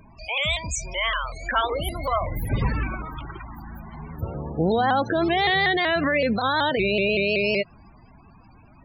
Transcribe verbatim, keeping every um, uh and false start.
And now, Colleen Wolfe. Welcome in, everybody.